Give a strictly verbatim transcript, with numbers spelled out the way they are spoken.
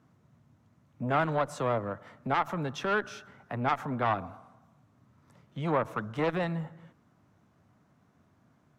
None whatsoever. Not from the church and not from God. You are forgiven.